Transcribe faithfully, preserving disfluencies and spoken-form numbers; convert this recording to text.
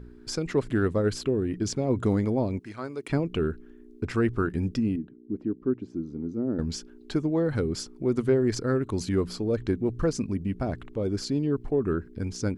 The central figure of our story is now going along behind the counter, a draper indeed, with your purchases in his arms, to the warehouse where the various articles you have selected will presently be packed by the senior porter and sent